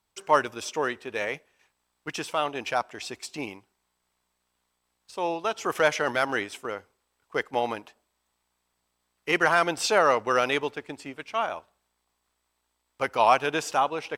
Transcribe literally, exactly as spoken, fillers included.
part of the story today, which is found in chapter sixteen. So let's refresh our memories for a quick moment. Abraham and Sarah were unable to conceive a child, but God had established a